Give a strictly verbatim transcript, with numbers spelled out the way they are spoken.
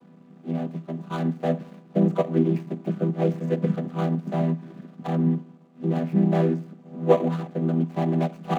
you know, different times. So things got released at different places at different times. So, um, you know, who knows what will happen when we turn the next track.